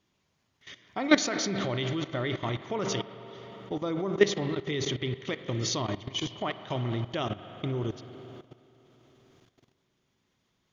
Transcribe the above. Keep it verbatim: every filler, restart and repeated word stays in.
Anglo-Saxon coinage was very high quality, although one, this one appears to have been clipped on the sides, which was quite commonly done in order to